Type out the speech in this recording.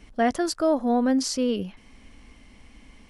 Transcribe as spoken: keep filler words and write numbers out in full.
Let us go home and see.